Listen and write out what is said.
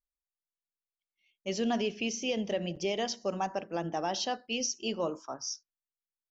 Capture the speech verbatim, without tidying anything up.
És un edifici entre mitgeres format per planta baixa, pis i golfes.